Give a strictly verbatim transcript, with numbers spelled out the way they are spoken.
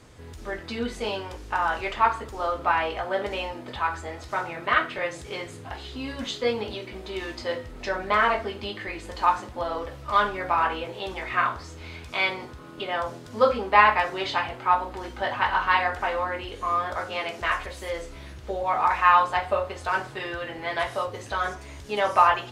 reducing uh, your toxic load by eliminating the toxins from your mattress is a huge thing that you can do to dramatically decrease the toxic load on your body and in your house. And you know, looking back, I wish I had probably put a higher priority on organic mattresses for our house. I focused on food, and then I focused on, you know, body